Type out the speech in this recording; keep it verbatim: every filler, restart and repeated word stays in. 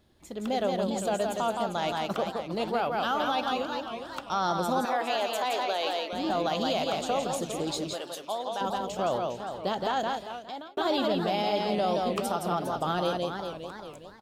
to the middle when he started talking like, like Negro, I don't like you. Um, was holding her hand tight, like, you know, like he had control of the situation, but it was all about control. That, that, and I'm not even mad, you know, people talking about the bonnet.